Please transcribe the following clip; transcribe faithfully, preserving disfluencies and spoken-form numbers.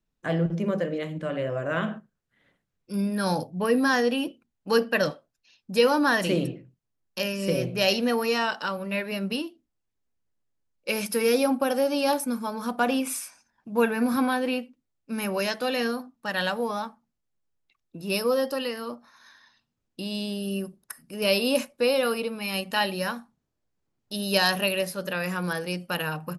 Al último terminas en Toledo, ¿verdad? No, voy Madrid, voy, perdón, llego a Madrid, Sí, eh, de sí. ahí me voy a, a un Airbnb, estoy allá un par de días, nos vamos a París, volvemos a Madrid, me voy a Toledo para la boda, llego de Toledo y de ahí espero irme a Italia y ya regreso otra vez a Madrid para, pues,